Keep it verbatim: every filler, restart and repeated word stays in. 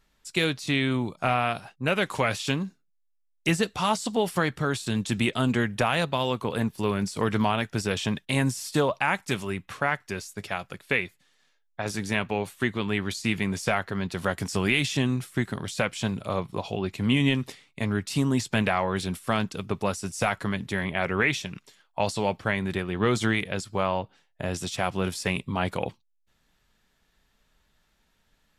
Let's go to uh, another question. Is it possible for a person to be under diabolical influence or demonic possession and still actively practice the Catholic faith? As example, frequently receiving the sacrament of reconciliation, frequent reception of the Holy Communion, and routinely spend hours in front of the Blessed Sacrament during adoration, also while praying the daily rosary, as well as the chaplet of Saint Michael.